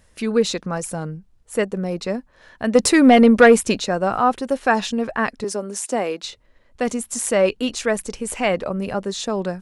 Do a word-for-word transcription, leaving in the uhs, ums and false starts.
"If you wish it, my son," said the Major, and the two men embraced each other after the fashion of actors on the stage, that is to say, each rested his head on the other's shoulder.